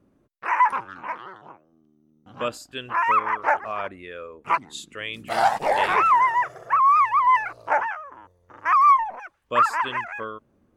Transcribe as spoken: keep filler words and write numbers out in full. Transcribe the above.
Bustin' Fur Audio, Stranger Danger. Bustin' Fur